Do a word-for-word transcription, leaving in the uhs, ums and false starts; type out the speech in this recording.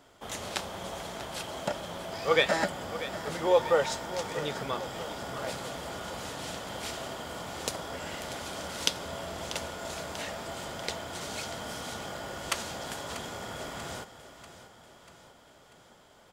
Okay. Okay. Let me go up first, and you come up. Alright.